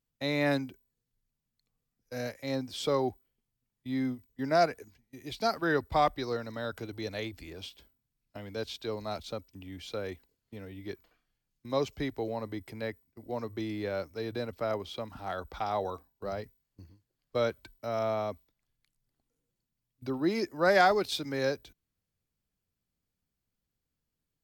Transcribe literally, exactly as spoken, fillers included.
and uh, and so you you're not. It's not very popular in America to be an atheist. I mean, that's still not something you say. You know, you get most people want to be connect, want to be. Uh, they identify with some higher power, right? Mm-hmm. But uh, the re, Ray, I would submit